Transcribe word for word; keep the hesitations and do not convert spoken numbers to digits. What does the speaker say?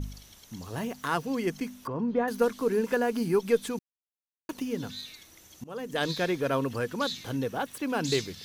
मलाई आफू यति कम ब्याज दरको ऋणका लागि योग्य छु थिएन। मलाई जानकारी गराउनु भएकोमा धन्यवाद श्रीमान डेभिड।